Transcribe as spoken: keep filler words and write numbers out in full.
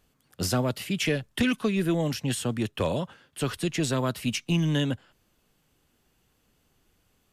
Załatwicie tylko i wyłącznie sobie to, co chcecie załatwić innym,